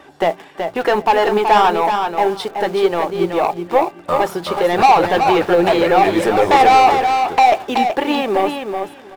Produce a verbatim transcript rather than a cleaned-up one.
più che un palermitano è un cittadino di Dioppo, questo ci tiene molto a dirlo Nino, però è il primo